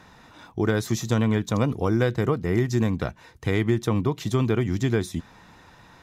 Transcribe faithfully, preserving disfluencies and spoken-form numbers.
올해 수시 전형 일정은 원래대로 내일 진행돼 대입 일정도 기존대로 유지될 수 있습니다.